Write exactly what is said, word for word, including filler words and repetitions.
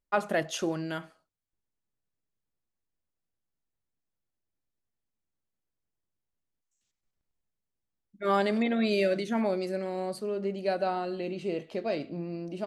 L'altra è Chun. No, nemmeno io, diciamo che mi sono solo dedicata alle ricerche, poi mh, diciamo